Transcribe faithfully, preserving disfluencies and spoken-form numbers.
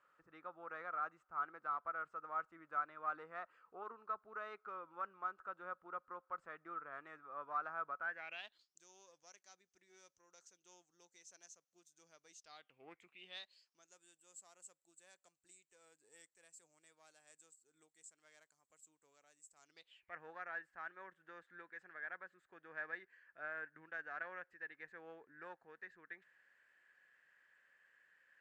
Three का वो रहेगा राजस्थान में, जहाँ पर अरशद वारसी भी जाने वाले हैं और उनका पूरा एक वन मंथ का जो है पूरा प्रॉपर शेड्यूल रहने वाला है। बताया जा रहा है जो वर्क का भी प्रोडक्शन जो लोकेशन है सब कुछ जो है भाई स्टार्ट हो चुकी है, मतलब जो, जो सारा सब कुछ है कंप्लीट एक तरह से होने वाला है। जो लोकेशन वगैरह कहाँ पर शूट होगा राजस्थान में, पर होगा राजस्थान में, और जो लोकेशन वगैरह बस उसको जो है भाई ढूंढा जा रहा है और अच्छी तरीके से वो लोग होते शूटिंग